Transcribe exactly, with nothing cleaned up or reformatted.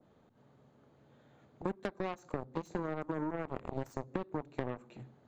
Будь так ласков, песня на родном море или сопет маркировки.